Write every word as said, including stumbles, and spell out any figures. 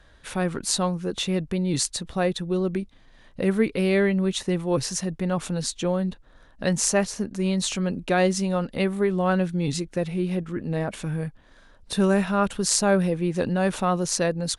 favourite song that she had been used to play to Willoughby, every air in which their voices had been oftenest joined, and sat at the instrument gazing on every line of music that he had written out for her, till her heart was so heavy that no farther sadness